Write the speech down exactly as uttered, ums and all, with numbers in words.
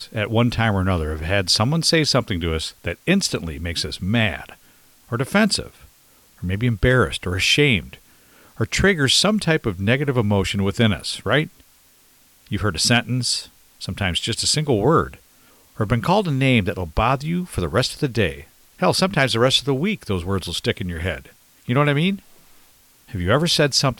at one time or another have had someone say something to us that instantly makes us mad, or defensive, or maybe embarrassed or ashamed, or triggers some type of negative emotion within us, right? You've heard a sentence, sometimes just a single word, or been called a name that will bother you for the rest of the day. Hell, sometimes the rest of the week those words will stick in your head. You know what I mean? Have you ever said something